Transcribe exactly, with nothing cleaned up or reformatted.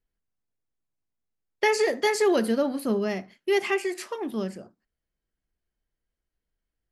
但是但是我觉得无所谓，因为他是创作者。